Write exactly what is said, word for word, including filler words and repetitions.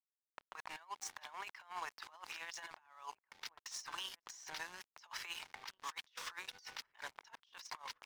with notes that only come with twelve years in a barrel, with sweet, smooth toffee, rich fruit, and a touch of smoke.